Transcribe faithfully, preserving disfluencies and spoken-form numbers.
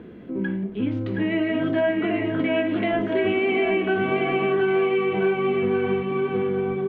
Ist für dein glückliches Leben